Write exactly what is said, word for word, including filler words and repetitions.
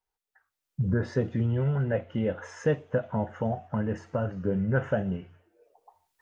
De cette union naquirent sept enfants en l'espace de neuf années.